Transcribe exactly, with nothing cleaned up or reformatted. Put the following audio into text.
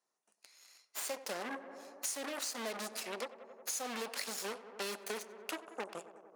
Cet homme, selon son habitude, semblait prier et était tout courbé.